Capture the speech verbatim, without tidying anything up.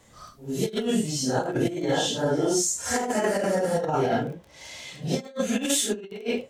Le virus du sida, le V I H, est un virus très très très très très variable, bien plus que les